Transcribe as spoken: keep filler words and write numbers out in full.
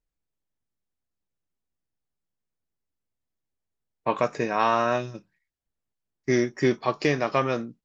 바깥에, 아, 그, 그 밖에 나가면